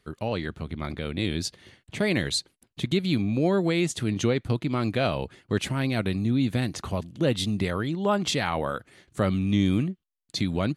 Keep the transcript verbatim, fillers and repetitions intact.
or all your Pokemon Go news. Trainers, to give you more ways to enjoy Pokemon Go, we're trying out a new event called Legendary Lunch Hour from noon to one